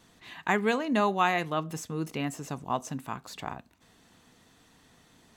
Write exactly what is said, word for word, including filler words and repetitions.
I really know why I love the smooth dances of waltz and foxtrot.